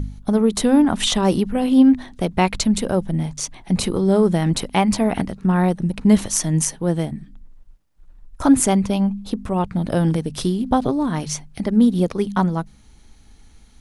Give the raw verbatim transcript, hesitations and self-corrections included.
On the return of Shah Ibrahim, they begged him to open it and to allow them to enter and admire the magnificence within. Consenting, he brought not only the key but a light and immediately unlocked